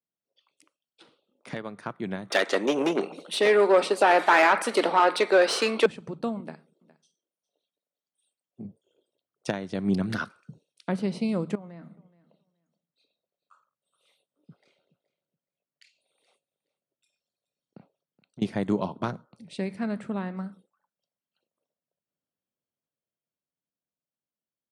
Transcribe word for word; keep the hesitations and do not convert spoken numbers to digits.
ใครบังคับอยู่นะใจจะนิ่งๆ谁如果是在打压自己的话这个心就是不动的ใจจะมีน้ำหนัก而且心有重量มีใครดูออกบ้าง谁看得出来吗